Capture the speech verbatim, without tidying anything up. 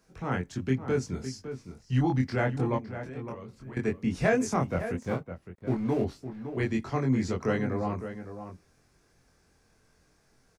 apply to big business, you will be dragged along growth, whether it be here in South Africa or north, where the economies are growing at around